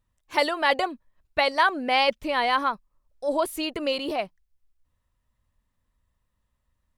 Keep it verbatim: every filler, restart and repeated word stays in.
Hello madam, ਪਹਿਲਾਂ ਮੈਂ ਇੱਥੇ ਆਇਆ ਹਾਂ। ਉਹ ਸੀਟ ਮੇਰੀ ਹੈ।